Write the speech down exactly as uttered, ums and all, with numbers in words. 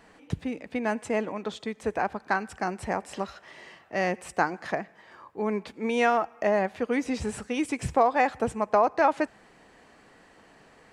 finanziell unterstützen, einfach ganz, ganz herzlich äh, zu danken. Und wir, äh, für uns ist es ein riesiges Vorrecht, dass wir da dürfen.